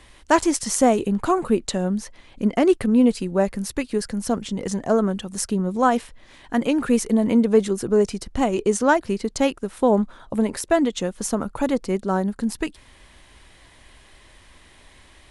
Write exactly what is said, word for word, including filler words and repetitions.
That is to say, in concrete terms, in any community where conspicuous consumption is an element of the scheme of life, an increase in an individual's ability to pay is likely to take the form of an expenditure for some accredited line of conspicuous.